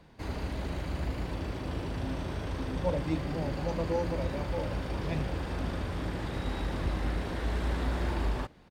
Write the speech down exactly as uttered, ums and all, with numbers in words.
Por aquí, ¿cómo, cómo está todo por allá por México?